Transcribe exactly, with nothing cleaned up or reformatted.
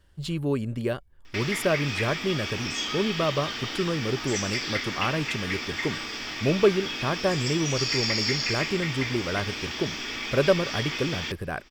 DGO India, ஒடிசாவின் ஜாட்னி நகரில் ஹோமிபாபா புற்றுநோய் மருத்துவமனை மற்றும் ஆராய்ச்சி மையத்திற்கும், மும்பையில் டாடா நினைவு மருத்துவமனையின் பிளாட்டினம் ஜூப்ளி வளாகத்திற்கும் பிரதமர் அடிக்கல் நாட்டுகிறார்.